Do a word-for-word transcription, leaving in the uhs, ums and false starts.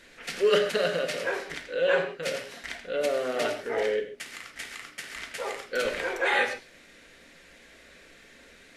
Oh, great. Oh, that's